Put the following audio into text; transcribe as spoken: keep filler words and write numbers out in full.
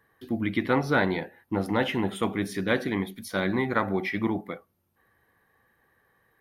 Республики Танзания, назначенных сопредседателями Специальной рабочей группы.